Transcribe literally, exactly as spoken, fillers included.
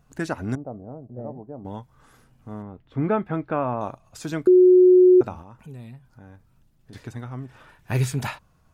되지 않는다면 네. 제가 보기엔 뭐 어, 중간 평가 수준다. 네. 네. 이렇게 생각합니다. 알겠습니다.